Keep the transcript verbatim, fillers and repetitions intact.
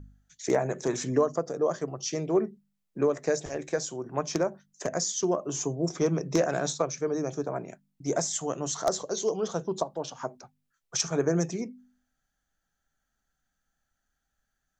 في يعني في اللي هو الفتره اللي هو اخر ماتشين دول اللي هو الكاس نهائي الكاس والماتش ده في اسوء ظروف دي. انا اصلا مش فاهم دي ألفين وثمانية دي اسوء نسخه اسوء نسخه ألفين وتسعتاشر حتى بشوفها لريال مدريد